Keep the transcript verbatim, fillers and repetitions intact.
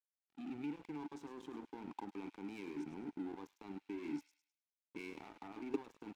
Y mira que no ha pasado solo con, con Blancanieves, ¿no? Hubo bastantes, eh, ha, ha habido bastantes